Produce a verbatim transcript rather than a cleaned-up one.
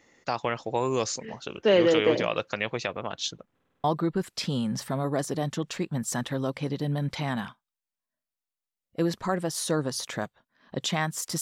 大活人活活饿死嘛，是不是？对对对，有手有脚的肯定会想办法吃的。Small group of teens from a residential treatment center located in Montana. It was part of a service trip, a chance to